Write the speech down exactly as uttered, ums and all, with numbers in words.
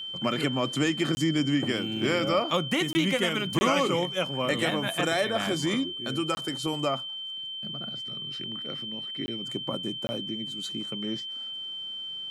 Maar ik heb hem al twee keer gezien dit weekend. Mm. Ja, toch? Oh, dit, dit weekend, weekend hebben we hem twee keer. Echt waar. Ik heb hem vrijdag gezien. En toen dacht ik zondag... Ja, maar nou, misschien moet ik even nog een keer... Want ik heb een paar detaildingetjes misschien gemist.